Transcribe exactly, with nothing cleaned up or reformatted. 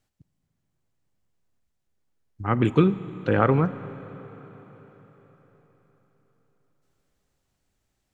हाँ बिल्कुल, तैयार हूँ मैं।